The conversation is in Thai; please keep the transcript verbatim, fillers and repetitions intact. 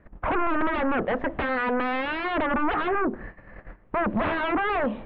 คุณยังไม่หมดราชการนะเราเรียนหยุดยาวด้วย